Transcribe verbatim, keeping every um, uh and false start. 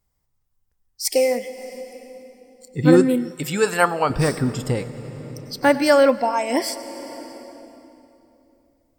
Scared. If you, I mean, if you were the number one pick, who'd you take? This might be a little biased.